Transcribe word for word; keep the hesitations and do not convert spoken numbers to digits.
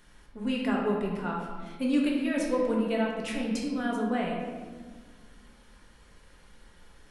We've got whooping cough, and you can hear us whoop when you get off the train two miles away.